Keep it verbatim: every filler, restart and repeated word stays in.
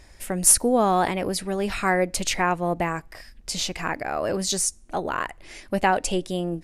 from school, and it was really hard to travel back to Chicago. It was just a lot without taking